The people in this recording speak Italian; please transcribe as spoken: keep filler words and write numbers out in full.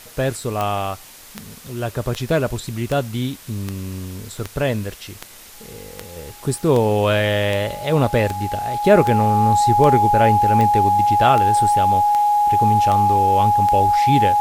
perso la, la capacità e la possibilità di mh, sorprenderci. Eh, questo è, è una perdita. È chiaro che non, non si può recuperare interamente col digitale, adesso stiamo ricominciando anche un po' a uscire